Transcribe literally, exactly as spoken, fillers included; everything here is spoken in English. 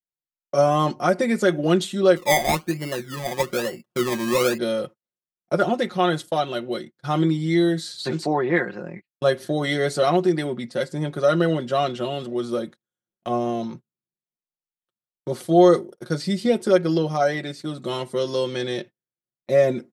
Um, I think it's, like, once you, like, are active and, like, you have, like, a, like, for example, you're, like, a I don't I don't think Connor's fought in, like, what, how many years Like since four years, I think. like, four years, so I don't think they would be testing him 'cause I remember when Jon Jones was, like, um before 'cause he he had to, like, a little hiatus, he was gone for a little minute, and